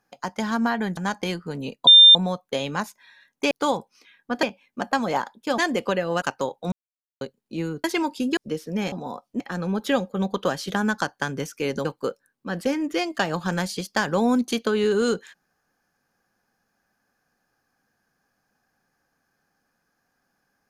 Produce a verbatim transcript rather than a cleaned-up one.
当てはまるんだなっていうふうに思っています。で、と、また、またもや、今日なんでこれをわかと思うという、私も企業ですね、もうね、あの、もちろんこのことは知らなかったんですけれど、よく、まあ、前々回お話ししたローンチという、